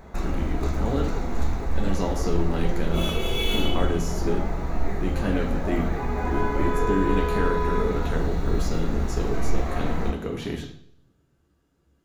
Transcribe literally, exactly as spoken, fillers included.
you repel it. And there's also like uh, you know, artists that they kind of they it's, they're in a character of a terrible person, and so it's like kind of a negotiation.